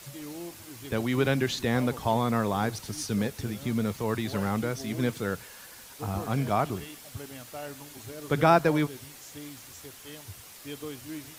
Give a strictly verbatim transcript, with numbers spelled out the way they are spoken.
that we would understand the call on our lives to submit to the human authorities around us, even if they're uh, ungodly. But God, that we